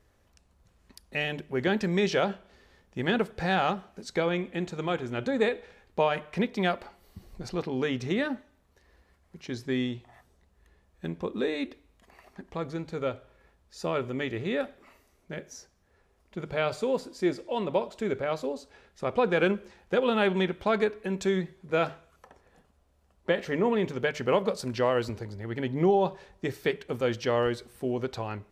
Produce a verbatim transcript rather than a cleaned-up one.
And we're going to measure the amount of power that's going into the motors. Now do that by connecting up this little lead here, which is the input lead. It plugs into the side of the meter here. That's to the power source. It says on the box to the power source. So I plug that in. That will enable me to plug it into the battery, normally into the battery, but I've got some gyros and things in here. We can ignore the effect of those gyros for the time